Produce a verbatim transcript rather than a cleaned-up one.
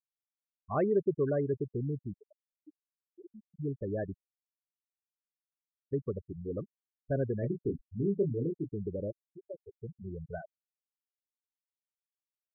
ஆயிரத்தி தொள்ளாயிரத்தி தொண்ணூற்றி தயாரிப்பு திரைப்படத்தின் மூலம் தனது நடிப்பை மீண்டும் நிலைத்துக் கொண்டு வர முயன்றார்.